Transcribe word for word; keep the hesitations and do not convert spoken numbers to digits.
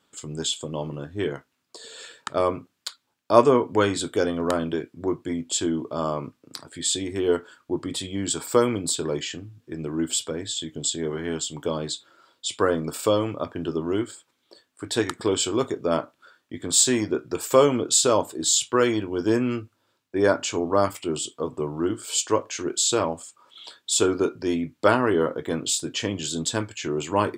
from this phenomena here. Um, other ways of getting around it would be to, um, if you see here, would be to use a foam insulation in the roof space. So you can see over here some guys spraying the foam up into the roof. If we take a closer look at that, you can see that the foam itself is sprayed within the actual rafters of the roof structure itself, so that the barrier against the changes in temperature is right